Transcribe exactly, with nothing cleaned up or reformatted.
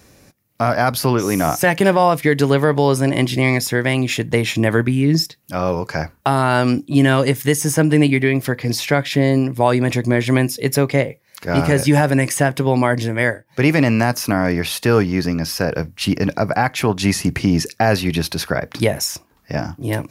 Uh, absolutely not. Second of all, if your deliverable is in engineering or surveying, you should they should never be used. Oh, okay. Um, you know, if this is something that you're doing for construction, volumetric measurements, it's okay. Got because it. You have an acceptable margin of error. But even in that scenario, you're still using a set of G of actual G C Ps as you just described. Yes. Yeah. Yeah.